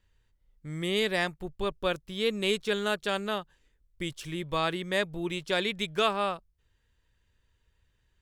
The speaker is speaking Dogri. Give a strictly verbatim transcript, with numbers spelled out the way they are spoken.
में रैंप उप्पर परतियै नेईं चलना चाह्न्नां। पिछली बारी में बुरी चाल्ली डिग्गा हा।